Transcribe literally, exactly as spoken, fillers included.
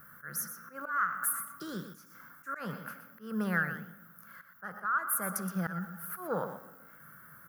Relax, eat, drink, be merry. But God said to him, Fool,